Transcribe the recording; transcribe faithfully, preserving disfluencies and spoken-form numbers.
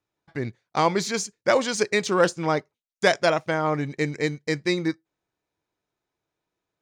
happen. Um, it's just that was just an interesting like stat that I found and and and, and thing that